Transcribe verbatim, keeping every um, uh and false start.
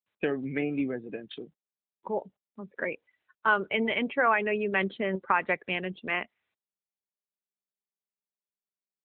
They're mainly residential. Cool. That's great. Um, in the intro, I know you mentioned project management.